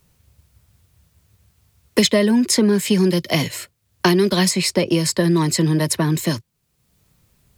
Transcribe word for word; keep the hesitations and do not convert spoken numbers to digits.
Bestellung Zimmer vierhundertelf, einunddreißigster erster neunzehnhundertzweiundvierzig.